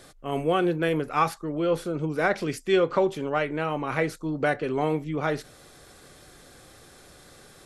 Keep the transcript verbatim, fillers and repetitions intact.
Um, one, his name is Oscar Wilson, who's actually still coaching right now in my high school back at Longview High School.